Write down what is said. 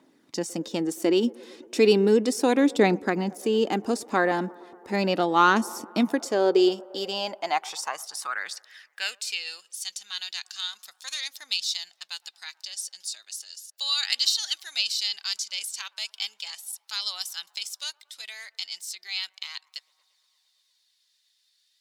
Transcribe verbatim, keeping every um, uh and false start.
just in Kansas City, treating mood disorders during pregnancy and postpartum, perinatal loss, infertility, eating, and exercise disorders. Go to centimano dot com for further information about the practice and services. For additional information on today's topic and guests, follow us on Facebook, Twitter, and Instagram at